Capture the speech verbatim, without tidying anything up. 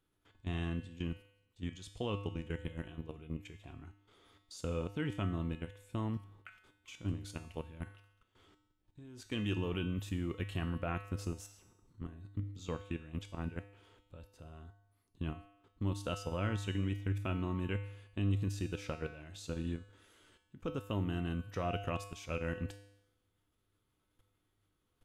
and you, you just pull out the leader here and load it into your camera. So thirty-five millimeter film, show an example here, is going to be loaded into a camera back. This is my Zorky rangefinder, but uh, you know, most S L Rs are going to be thirty-five millimeter, and you can see the shutter there. So you you put the film in and draw it across the shutter and